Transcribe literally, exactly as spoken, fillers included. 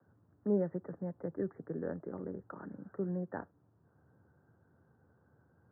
Niin ja sitten jos miettii, että yksikin lyönti on liikaa, niin kyllä niitä